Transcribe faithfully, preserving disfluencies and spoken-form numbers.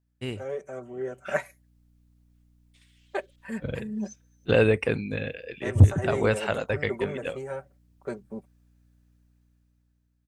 ايه؟ أي ابويا اتحرق. لا ده كان آه، ايه الإفيه بتاع أبويا صحيح، انت اتحرق ده كل كان جمله جميل أوي. فيها كنت